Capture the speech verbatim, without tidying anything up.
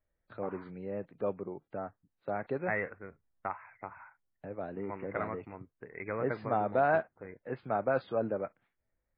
خوارزميات جبر وبتاع، صح كده؟ ايوه صح صح. عيب عليك، عيب عليك. كلامك منطقي، اجاباتك اسمع بقى منطقية. اسمع بقى السؤال ده بقى.